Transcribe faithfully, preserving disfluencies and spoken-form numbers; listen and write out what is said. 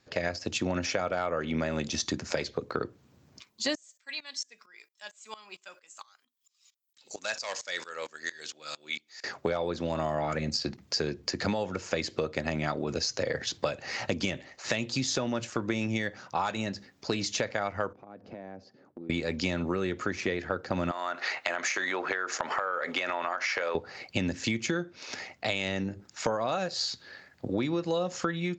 podcast that you want to shout out, or you mainly just do the Facebook group? Just pretty much the group. That's the one we focus on. Well, that's our favorite over here as well. We we always want our audience to, to, to come over to Facebook and hang out with us there. But again, thank you so much for being here. Audience, please check out her podcast. We, again, really appreciate her coming on, and I'm sure you'll hear from her again on our show in the future. And for us, we would love for you